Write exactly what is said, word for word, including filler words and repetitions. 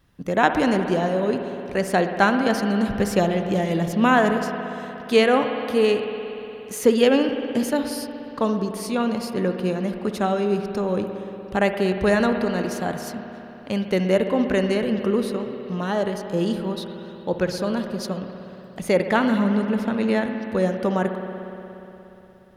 terapia en el día de hoy, resaltando y haciendo un especial el Día de las Madres. Quiero que se lleven esas convicciones de lo que han escuchado y visto hoy para que puedan autoanalizarse, entender, comprender incluso madres e hijos o personas que son cercanas a un núcleo familiar puedan tomar